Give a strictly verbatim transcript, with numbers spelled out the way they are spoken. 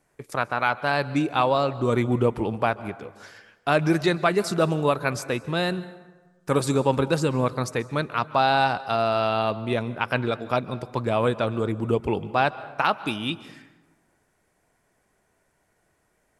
rata-rata di awal dua ribu dua puluh empat gitu. Uh, Dirjen Pajak sudah mengeluarkan statement, terus juga pemerintah sudah mengeluarkan statement apa um, yang akan dilakukan untuk pegawai di tahun dua ribu dua puluh empat. Tapi